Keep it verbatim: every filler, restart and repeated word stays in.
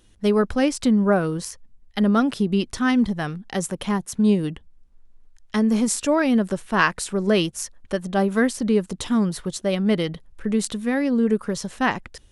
They were placed in rows, and a monkey beat time to them as the cats mewed. And the historian of the facts relates that the diversity of the tones which they emitted produced a very ludicrous effect.